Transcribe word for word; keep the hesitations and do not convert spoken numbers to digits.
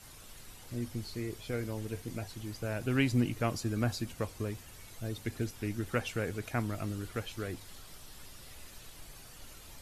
You can see it showing all the different messages there. The reason that you can't see the message properly uh, is because the refresh rate of the camera and the refresh rate